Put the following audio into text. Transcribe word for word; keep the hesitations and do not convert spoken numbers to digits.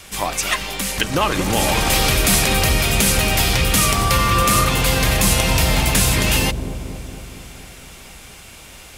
Potter, but not anymore.